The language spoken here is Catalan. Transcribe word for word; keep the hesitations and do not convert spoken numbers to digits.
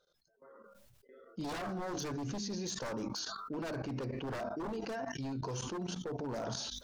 Hi ha molts edificis històrics, una arquitectura única i costums populars.